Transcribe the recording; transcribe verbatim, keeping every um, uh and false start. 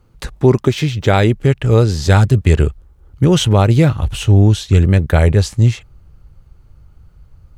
تہٕ پُرکشش جایہ پیٹھ ٲس زیادٕ برٕ ۔ مےٚ اوس واریاہ افسوس ییٚلہ مےٚ گایڈس نش